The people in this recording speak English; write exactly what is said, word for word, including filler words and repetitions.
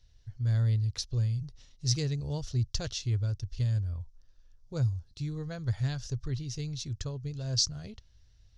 Marion explained, is getting awfully touchy about the piano. Well, do you remember half the pretty things you told me last night?